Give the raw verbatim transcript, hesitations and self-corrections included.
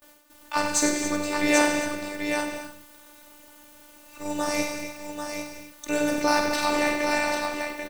อ่านหนังสือพิมพ์วันที่เรียนรู้ไหมรู้ไหมเรื่องมันกลายเป็นข่าวใหญ่ไปแล้วข่าวใหญ่ไป